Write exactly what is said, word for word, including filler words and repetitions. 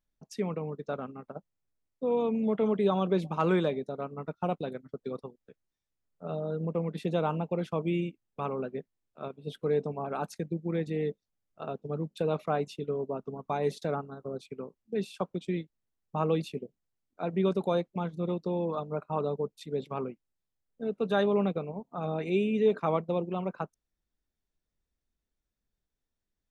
খাচ্ছি মোটামুটি তার রান্নাটা। তো মোটামুটি আমার বেশ ভালোই লাগে, তার রান্নাটা খারাপ লাগে না সত্যি কথা বলতে। আহ, মোটামুটি সে যা রান্না করে সবই ভালো লাগে। আহ, বিশেষ করে তোমার আজকে দুপুরে যে আহ, তোমার রূপচাঁদা ফ্রাই ছিল বা তোমার পায়েসটা রান্না করা ছিল, বেশ সবকিছুই ভালোই ছিল। আর বিগত কয়েক মাস ধরেও তো আমরা খাওয়া দাওয়া করছি বেশ ভালোই। এ তো যাই বলো না কেন, আহ, এই যে খাবার দাবার গুলো আমরা খাচ্ছি।